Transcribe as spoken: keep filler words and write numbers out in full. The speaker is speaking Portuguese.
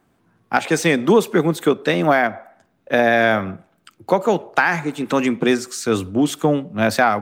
Acho que assim, duas perguntas que eu tenho é, é qual que é o target, então, de empresas que vocês buscam, né? Assim, ah,